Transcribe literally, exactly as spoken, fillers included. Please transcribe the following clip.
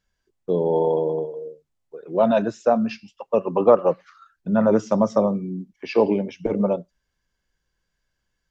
و- وانا لسه مش مستقر، بجرب ان انا لسه مثلا في شغل مش بيرمننت.